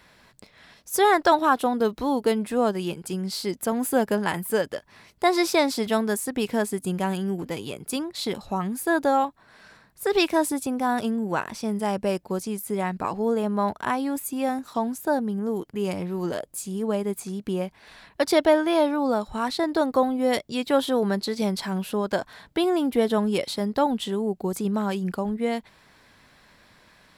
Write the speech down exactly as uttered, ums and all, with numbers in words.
虽然动画中的 Boo 跟 Jewel 的眼睛是棕色跟蓝色的，但是现实中的斯皮克斯金刚鹦鹉的眼睛是黄色的哦。斯皮克斯金刚鹦鹉啊，现在被国际自然保护联盟 I U C N 红色名录列入了极危的级别，而且被列入了华盛顿公约，也就是我们之前常说的濒临绝种野生动植物国际贸易公约。